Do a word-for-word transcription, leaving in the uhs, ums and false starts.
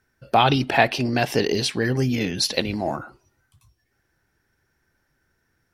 The body packing method is rarely used anymore.